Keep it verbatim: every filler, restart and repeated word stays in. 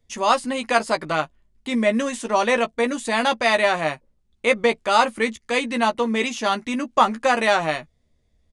ਵਿਸ਼ਵਾਸ ਨਹੀਂ ਕਰ ਸਕਦਾ ਕਿ ਮੈਨੂੰ ਇਸ ਰੌਲੇ ਰੱਪੇ ਨੂੰ ਸਹਿਣਾ ਪੈ ਰਿਹਾ ਹੈ! ਇਹ ਬੇਕਾਰ ਫਰਿੱਜ ਕਈ ਦਿਨਾਂ ਤੋਂ ਮੇਰੀ ਸ਼ਾਂਤੀ ਨੂੰ ਭੰਗ ਕਰ ਰਿਹਾ ਹੈ!